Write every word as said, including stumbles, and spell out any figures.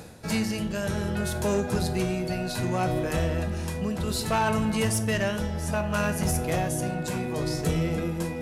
Desenganos, poucos vivem sua fé. Muitos falam de esperança, mas esquecem de você.